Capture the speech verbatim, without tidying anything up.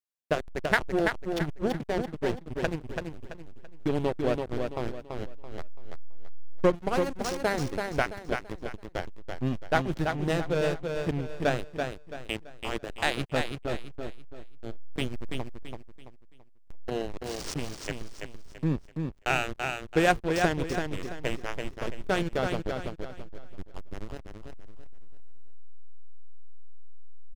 that the catwalk which you walk down the bridge, penny, penny, penny, you're not working with time. From my understanding, that, that, that, that, that, that, that was just never conveyed in either A, B, B, B, B, or C, C, C. But that's what Sammy did. Same goes on.